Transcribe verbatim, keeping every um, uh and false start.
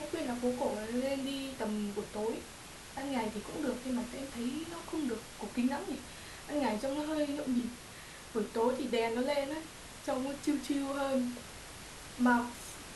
khuyên là phố cổ lên đi tầm buổi tối. Ban ngày thì cũng được nhưng mà em thấy nó không được cổ kính lắm nhỉ. Ban ngày trông nó hơi nhộn nhịp, buổi tối thì đèn nó lên á, trông nó chill chill hơn. Mà